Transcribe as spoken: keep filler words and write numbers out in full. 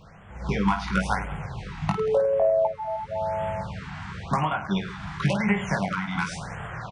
お待ちください。まもなく下り列車が参ります。